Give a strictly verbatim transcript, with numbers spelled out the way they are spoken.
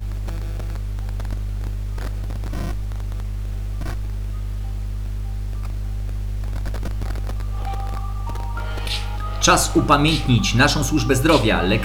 Czas upamiętnić naszą służbę zdrowia.